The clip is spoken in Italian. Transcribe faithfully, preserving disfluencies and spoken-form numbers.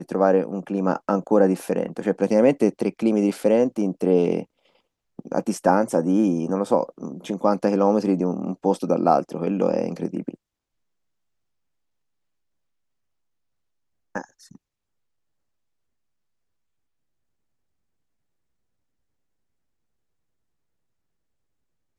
e trovare un clima ancora differente, cioè praticamente tre climi differenti in tre, a distanza di, non lo so, cinquanta chilometri di un posto dall'altro, quello è incredibile. Eh, sì.